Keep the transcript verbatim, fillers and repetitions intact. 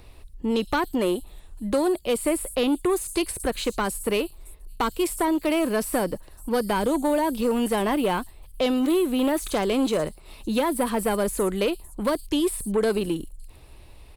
निपातने दोन S S N two sticks प्रक्षेपास्त्रे, पाकिस्तानकडे रसद व दारुगोळा घेऊन जाणाऱ्या एम व्ही व्हीनस चॅलेंजर या जहाजावर सोडले व तीस बुडविली.